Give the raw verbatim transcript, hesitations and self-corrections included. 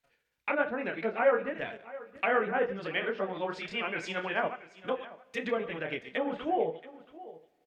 I'm not turning that because I already did that. I already had it. He was like, man, they're struggling with lower C T. I'm going to see them win it out. Nope, didn't do anything with that game. It was cool.